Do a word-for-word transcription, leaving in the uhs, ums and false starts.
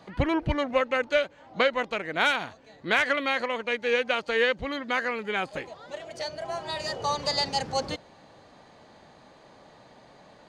పులులు పులులు పోట్లాడితే భయపడతారు కదా. మేకలు మేకలు ఒకటైతే ఏం చేస్తాయి, పులులు మేకలను తినేస్తాయి. చంద్రబాబు నాయుడు గారు పవన్ కళ్యాణ్ గారు పొత్తు